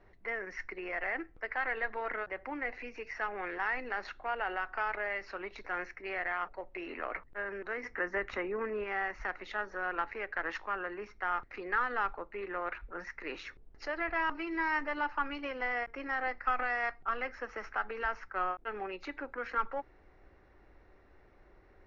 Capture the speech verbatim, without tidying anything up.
de înscriere, pe care le vor depune fizic sau online la școala la care solicită înscrierea copiilor. În doisprezece iunie se afișează la fiecare școală lista finală a copiilor înscriși. Cererea vine de la familiile tinere care aleg să se stabilească în municipiul Cluj-Napoca.